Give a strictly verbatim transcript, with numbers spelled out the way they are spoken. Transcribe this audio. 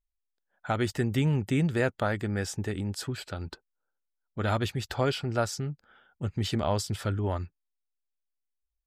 Habe ich den Dingen den Wert beigemessen, der ihnen zustand? Oder habe ich mich täuschen lassen und mich im Außen verloren?